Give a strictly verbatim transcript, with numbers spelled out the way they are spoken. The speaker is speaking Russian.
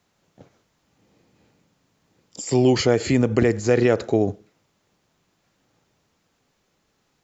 слушай афина блядь зарядку